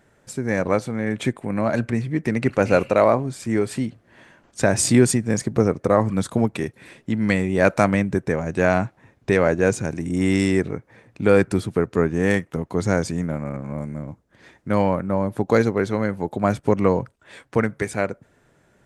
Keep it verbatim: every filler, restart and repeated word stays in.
Usted tiene razón, en el hecho de que uno al principio tiene que pasar trabajo sí o sí. O sea, sí o sí tienes que pasar trabajo. No es como que inmediatamente te vaya, te vaya a salir lo de tu superproyecto, cosas así. No, no, no, no. No, no me enfoco a eso, por eso me enfoco más por lo, por empezar.